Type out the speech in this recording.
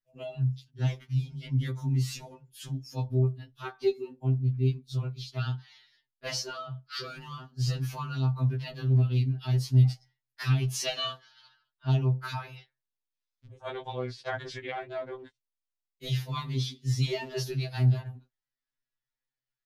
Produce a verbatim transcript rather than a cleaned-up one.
Leitlinien der Kommission zu verbotenen Praktiken und mit wem soll ich da besser, schöner, sinnvoller, kompetenter darüber reden als mit Kai Zenner. Hallo Kai. Hallo Boris, danke für die Einladung. Ich freue mich sehr, dass du die Einladung